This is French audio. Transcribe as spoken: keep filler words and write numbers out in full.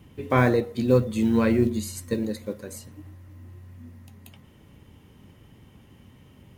par les pilotes du noyau du système d'exploitation.